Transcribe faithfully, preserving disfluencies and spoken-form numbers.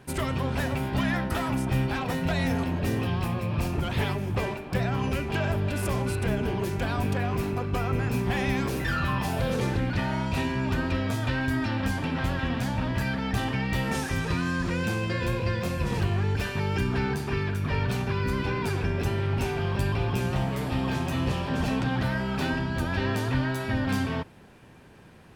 Struggle halfway across Alabama. The hound broke down and left us all stranded with downtown Birmingham.